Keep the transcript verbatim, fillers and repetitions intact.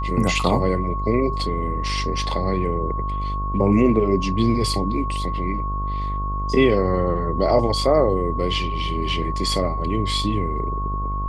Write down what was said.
Je, je D'accord. travaille à mon compte, euh, je, je travaille euh, dans le monde euh, du business en ligne, tout simplement. Et euh, bah, avant ça, euh, bah, j'ai j'ai- j'ai été salarié aussi. euh,